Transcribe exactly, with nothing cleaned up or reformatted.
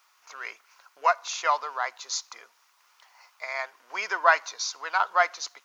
three. What shall the righteous do? And we the righteous, we're not righteous because